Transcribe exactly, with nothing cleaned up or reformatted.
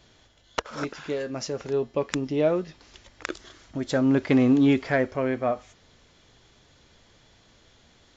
Need to get myself a little blocking diode, which I'm looking in U K probably about